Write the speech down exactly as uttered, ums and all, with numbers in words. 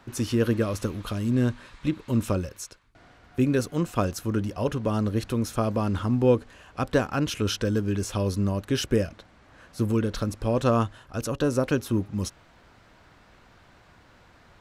Der vierzigjährige aus der Ukraine blieb unverletzt. Wegen des Unfalls wurde die Autobahnrichtungsfahrbahn Hamburg ab der Anschlussstelle Wildeshausen Nord gesperrt. Sowohl der Transporter als auch der Sattelzug mussten